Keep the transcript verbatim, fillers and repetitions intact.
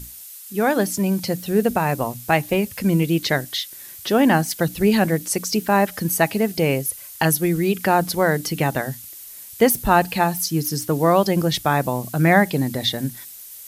You're listening to Through the Bible by Faith Community Church. Join us for three hundred sixty-five consecutive days as we read God's Word together. This podcast uses the World English Bible, American Edition,